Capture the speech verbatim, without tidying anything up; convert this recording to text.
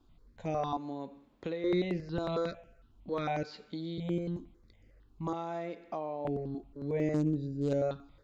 Calm place uh, was in my own wins.